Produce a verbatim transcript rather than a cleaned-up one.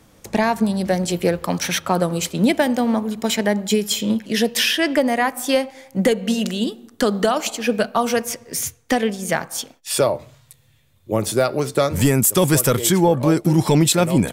prawnie nie będzie wielką przeszkodą, jeśli nie będą mogli posiadać dzieci i że trzy generacje debili to dość, żeby orzec sterylizację. Więc to wystarczyło, by uruchomić lawinę.